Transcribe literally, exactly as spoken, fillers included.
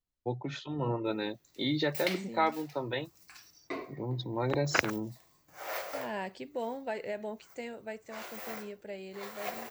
vou acostumando, né? E já até brincavam Sim. também. Juntos, uma gracinha. Ah, que bom. Vai, é bom que tem, vai ter uma companhia pra ele. Ele vai